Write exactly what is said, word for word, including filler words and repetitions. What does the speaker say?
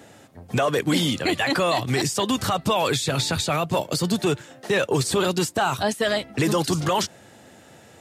Non mais oui, non mais d'accord, mais sans doute rapport, je cherche un rapport, sans doute euh, au sourire de star. Ah c'est vrai. Les dents toutes blanches.